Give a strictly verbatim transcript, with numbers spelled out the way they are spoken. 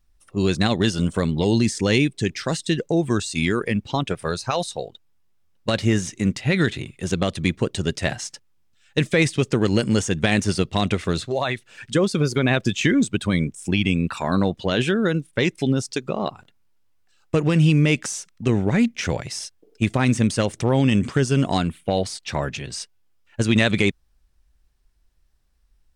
who has now risen from lowly slave to trusted overseer in Potiphar's household. But his integrity is about to be put to the test. And faced with the relentless advances of Potiphar's wife, Joseph is going to have to choose between fleeting carnal pleasure and faithfulness to God. But when he makes the right choice, he finds himself thrown in prison on false charges. As we navigate